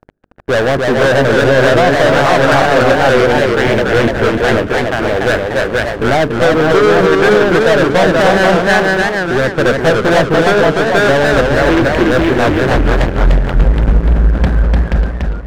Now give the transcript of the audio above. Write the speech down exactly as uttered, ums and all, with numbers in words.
Yeah, once you go ahead and do that, also now we're not going to have to bring a break to kind of kind of rest. The last part of the room, we've got a bunch of them. We're going to put a test wash with us, go in and go in and go in and go in.